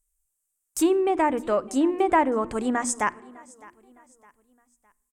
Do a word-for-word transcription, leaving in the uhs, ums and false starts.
金メダルと銀メダルを取りました。